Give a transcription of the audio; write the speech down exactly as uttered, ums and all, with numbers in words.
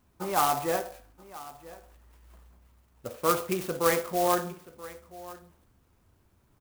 the object. The object. The first piece of brake cord. Piece of brake cord.